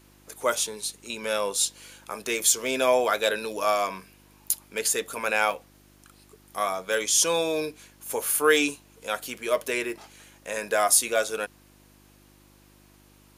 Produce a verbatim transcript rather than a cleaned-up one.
the questions, emails. I'm Dave Sereno. I got a new um, mixtape coming out uh, very soon for free. And I'll keep you updated. And I'll uh, see you guys later.